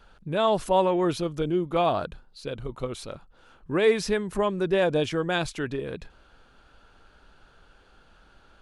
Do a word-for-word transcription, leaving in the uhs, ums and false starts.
"Now, followers of the new god," said Hokosa, "raise him from the dead as your master did."